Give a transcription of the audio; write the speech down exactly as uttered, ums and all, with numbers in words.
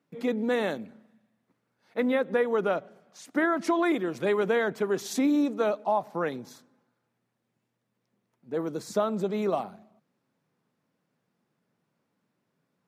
wicked men. And yet they were the spiritual leaders. They were there to receive the offerings. They were the sons of Eli.